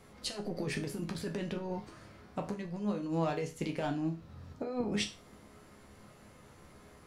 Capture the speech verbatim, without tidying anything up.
Ce au cu coșurile? Sunt puse pentru a pune gunoi, nu? Ale strica, nu? Uh,